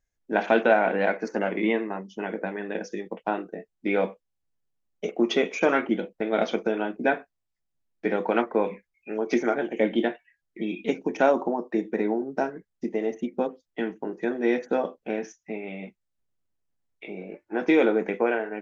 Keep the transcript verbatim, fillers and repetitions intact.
La falta de acceso a la vivienda me suena que también debe ser importante. Digo, escuché, yo no alquilo, tengo la suerte de no alquilar, pero conozco muchísima gente que alquila y he escuchado cómo te preguntan si tenés hijos en función de eso, es, eh, eh, no te digo lo que te cobran en